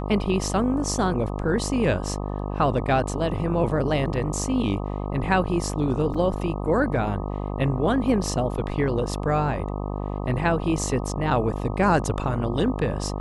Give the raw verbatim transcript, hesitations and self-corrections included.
And he sung the song of Perseus, how the gods led him over land and sea, and how he slew the loathly Gorgon, and won himself a peerless bride, and how he sits now with the gods upon Olympus,